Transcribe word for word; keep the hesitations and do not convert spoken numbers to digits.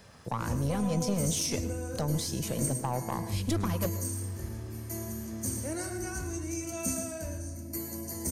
哇，你让年轻人选东西，选一个包包，你就把一个